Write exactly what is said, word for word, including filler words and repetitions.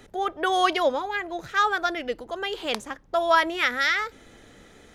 กูดูอยู่เมื่อวานกูเข้ามาตอนดึกๆกูก็ไม่เห็นสักตัวเนี่ยฮะ